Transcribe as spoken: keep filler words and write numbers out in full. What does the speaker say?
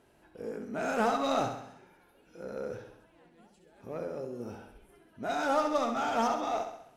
Ee, merhaba. Ee, hay Allah. Merhaba, merhaba.